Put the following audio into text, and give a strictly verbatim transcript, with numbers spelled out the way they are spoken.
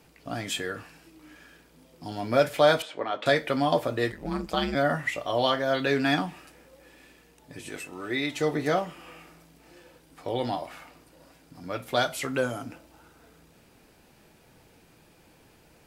things here. On my mud flaps, when I taped them off, I did one thing there. So all I got to do now is just reach over here, pull them off. My mud flaps are done.